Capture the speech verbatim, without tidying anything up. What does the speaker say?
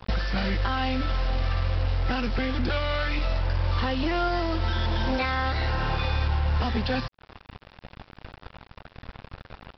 Say I'm not a baby boy. Are you? Nah. I'll be dressed.